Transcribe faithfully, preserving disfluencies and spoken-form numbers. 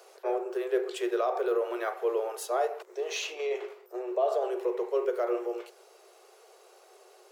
am întâlnire cu cei de la Apele Române acolo on site, dând și în baza unui protocol pe care îl vom